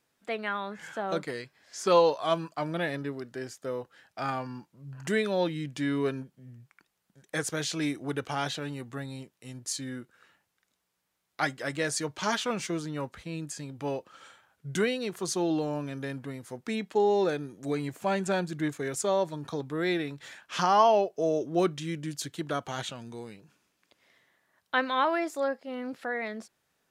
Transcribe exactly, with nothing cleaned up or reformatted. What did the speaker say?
thing else. So okay, so um, I'm gonna end it with this though. Um, doing all you do, and especially with the passion you're bringing into, I I guess your passion shows in your painting, but doing it for so long and then doing it for people, and when you find time to do it for yourself and collaborating, how or what do you do to keep that passion going? I'm always looking for inspiration.